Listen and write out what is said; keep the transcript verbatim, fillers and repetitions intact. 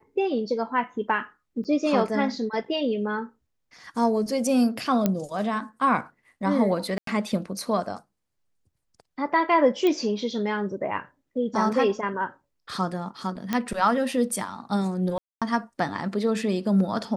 电影这个话题吧。你最近有看好的。什么电影吗？啊，我最近看了《哪吒二》，然后嗯，我觉得还挺不错的。它大概的剧情是什么样子的呀？可以啊，讲解一它下吗？好的好的，它主要就是讲，嗯，哪吒他本来不就是一个魔童